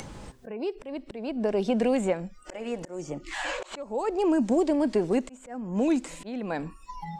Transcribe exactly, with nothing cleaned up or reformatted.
Привіт, привіт, привіт, дорогі друзі! Привіт, друзі! Сьогодні ми будемо дивитися мультфільми.